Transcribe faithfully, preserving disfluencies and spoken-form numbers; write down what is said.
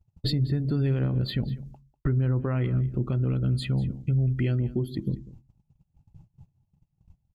Los intentos de grabación. Primero Brian tocando la canción en un piano acústico.